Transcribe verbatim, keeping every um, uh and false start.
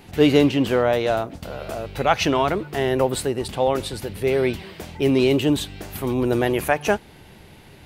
These engines are a, uh, a production item, and obviously there's tolerances that vary in the engines from the manufacturer.